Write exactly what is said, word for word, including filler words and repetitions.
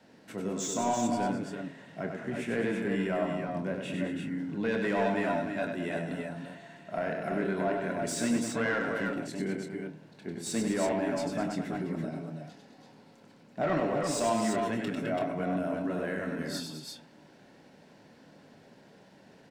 for those songs, and I appreciated the um, that you led the Amen at the end. I, I really like that. I sing prayer. I think it's good to sing the Amen, so thank you for doing that. I don't know what song you were thinking about when uh, Brother Aaron was